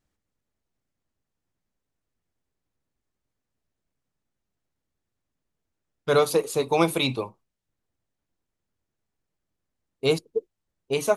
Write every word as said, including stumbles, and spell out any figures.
Pero se, se come frito. Es, esa